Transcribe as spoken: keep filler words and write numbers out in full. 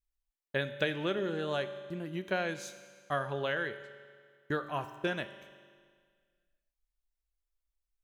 And they literally like, you know, you guys are hilarious. You're authentic.